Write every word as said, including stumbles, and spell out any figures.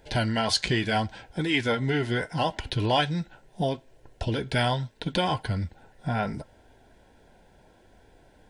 turn mouse key down and either move it up to lighten or pull it down to darken. And